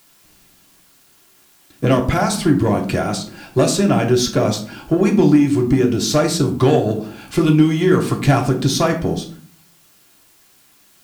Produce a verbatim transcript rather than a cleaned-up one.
In our past three broadcasts, Leslie and I discussed what we believe would be a decisive goal for the new year for Catholic disciples.